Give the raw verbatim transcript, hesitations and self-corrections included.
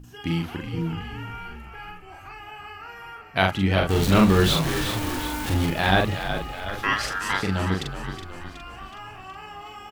be for you. After you have those numbers, then you add a second number to